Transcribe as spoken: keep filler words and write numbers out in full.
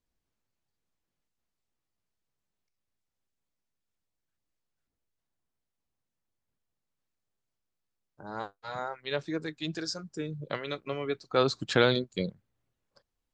Ah, ah, mira, fíjate qué interesante. A mí no, no me había tocado escuchar a alguien que,